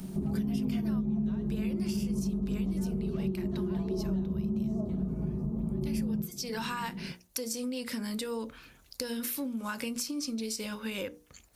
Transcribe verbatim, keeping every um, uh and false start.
我可能是看到别人的事情别人的经历会感动的比较多一点，但是我自己的话的经历可能就跟父母啊跟亲情这些会